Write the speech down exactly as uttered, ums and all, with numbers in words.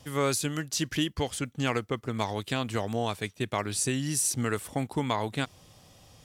se multiplient pour soutenir le peuple marocain durement affecté par le séisme. Le franco-marocain